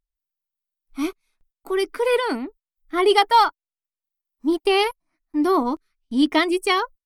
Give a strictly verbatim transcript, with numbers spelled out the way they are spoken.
え、これくれるん？ありがとう。見て、どう？いい感じちゃう？